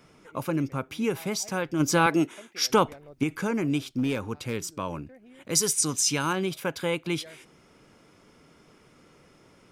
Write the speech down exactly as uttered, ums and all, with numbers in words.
auf einem Papier festhalten und sagen, stopp, wir können nicht mehr Hotels bauen. Es ist sozial nicht verträglich,